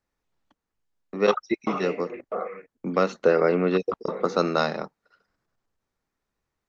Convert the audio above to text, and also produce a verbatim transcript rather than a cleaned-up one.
Web series है वो। मस्त है भाई, मुझे तो बहुत पसंद आया।